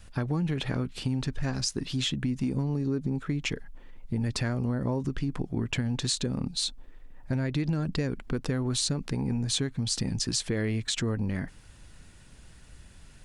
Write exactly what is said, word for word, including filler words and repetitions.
I wondered how it came to pass that he should be the only living creature in a town where all the people were turned to stones, and I did not doubt but there was something in the circumstances very extraordinary.